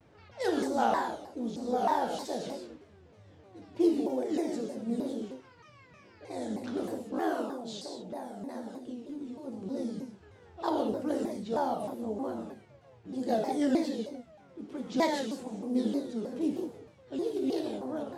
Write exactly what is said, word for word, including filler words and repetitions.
It was loud. It was a live session. People were into the music. And looking around, I was so down now, you wouldn't believe it. I wouldn't play that job for no one. You got the energy, the projection from the music to the people. And you can get it around.